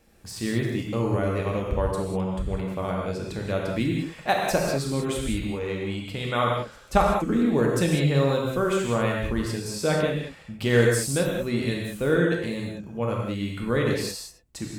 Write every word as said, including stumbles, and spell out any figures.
series, the O'Reilly Auto Parts one twenty-five, as it turned out to be, at Texas Motor Speedway. We came out top three were Timmy Hill in first, Ryan Preece in second, Garrett Smithley in third, and one of the greatest to